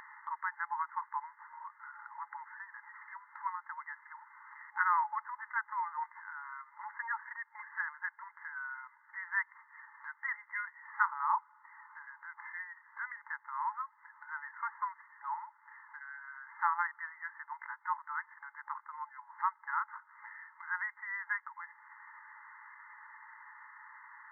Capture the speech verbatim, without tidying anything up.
Campagne laboratoire par enfant, euh, repenser la mission, point d'interrogation. Alors, autour du plateau, donc, euh, Monseigneur Philippe Mousset, vous êtes donc euh, évêque de Périgueux et Sarlat euh, depuis deux mille quatorze. Vous avez soixante-six ans. Euh, Sarlat et Périgueux, c'est donc la Dordogne, c'est le département numéro vingt-quatre. Vous avez été évêque aussi